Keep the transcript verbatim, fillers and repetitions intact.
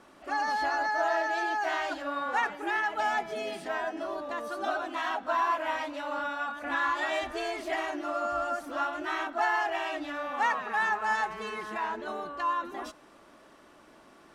Душа повітаю, право діжану, та словна бараню, право діжану, словна бараню, право діжану, та